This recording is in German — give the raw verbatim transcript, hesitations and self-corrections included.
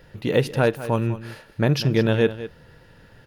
die Echtheit von menschengenerierten